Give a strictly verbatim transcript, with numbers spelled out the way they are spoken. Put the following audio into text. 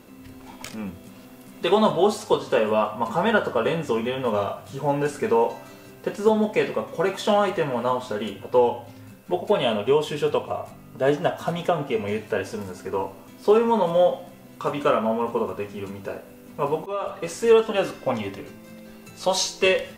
うん、でこの防湿庫自体は、まあ、カメラとかレンズを入れるのが基本ですけど、鉄道模型とかコレクションアイテムを直したり、あと僕ここにあの領収書とか大事な紙関係も入れてたりするんですけど、そういうものもカビから守ることができるみたい。まあ、僕は エスエル はとりあえずここに入れてる。そして